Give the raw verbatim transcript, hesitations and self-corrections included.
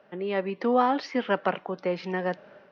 esdevenir habitual si repercuteix negativament.